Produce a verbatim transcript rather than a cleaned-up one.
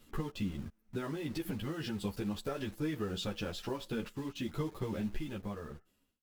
Protein. There are many different versions of the nostalgic flavor, such as frosted, fruity, cocoa and peanut butter.